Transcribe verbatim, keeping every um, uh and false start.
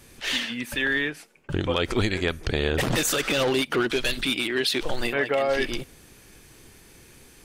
P E series. You're likely to get banned. It's like an elite group of N P E'ers who only hey like guys. N P E.